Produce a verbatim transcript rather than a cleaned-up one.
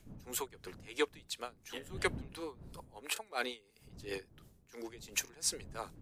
중소기업들, 대기업도 있지만 중소기업들도 엄청 많이 이제 중국에 진출을 했습니다.